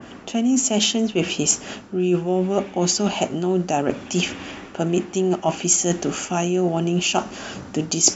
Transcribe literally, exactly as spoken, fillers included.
Training sessions with his revolver also had no directive permitting officers to fire warning shots to disperse